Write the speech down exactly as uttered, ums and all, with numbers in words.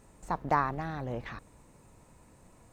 สัปดาห์หน้าเลยค่ะ